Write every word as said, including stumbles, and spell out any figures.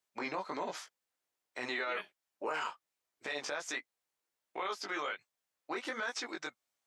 we knock them off. And you go, yeah. wow, fantastic. What else did we learn? We can match it with the